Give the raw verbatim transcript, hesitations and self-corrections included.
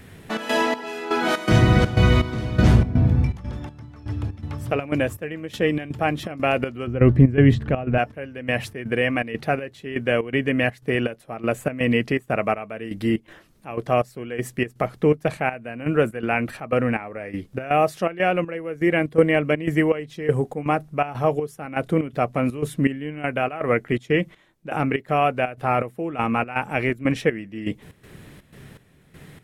سلامونه ستړي مشئ. نن پنجشنبه د دوه زره پنځه ویشت کال د اپریل د میاشتې دریمه نیټه ده چې د وري د میاشتې له څوارلسمې نیټې سره برابرېږي او تاسو له اس بي اس پښتو څخه د نن ورځې لاند خبرونه اورئ. د استرالیا لومړی وزیر انټونی البنيزي وایي چې حکومت به هغو صنعتونو ته پنځوس میلیونه ډالر ورکړي چې د امریکا د تعرفو له امله اغیزمن شوي دي.